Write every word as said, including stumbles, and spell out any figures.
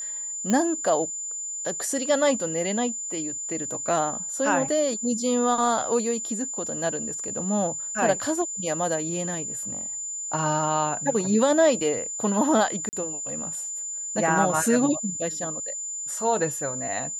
なんかを、薬がないと寝れないって言ってるとか、そういうはい。ので友人はおいおい気づくことになるんですけども、ただはい。家族にはまだ言えないですね。ああ、な多分るほど。言わないでこのまま行くと思います。なんかいやー、もうまあですごいも、心配しちゃうので。そうですよね。